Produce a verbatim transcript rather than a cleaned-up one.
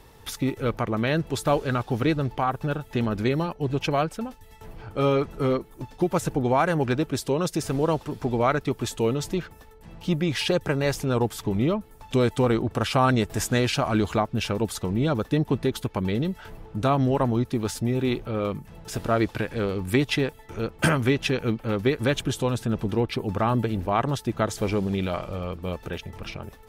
Evropski parlament postal enakovreden partner tema dvema odločevalcema. Ko pa se pogovarjamo glede pristojnosti, se moramo pogovarjati o pristojnostih, ki bi jih še prenesli na Evropsko unijo. To je torej vprašanje tesnejša ali ohlapnejša Evropska unija. V tem kontekstu pa menim, da moramo iti v smeri, se pravi, pre, večje, večje, več pristojnosti na področju obrambe in varnosti, kar sva že omenila v prejšnjih vprašanjih.